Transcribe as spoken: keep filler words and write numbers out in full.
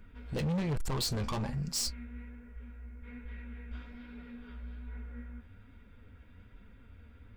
Let me know your thoughts in the comments.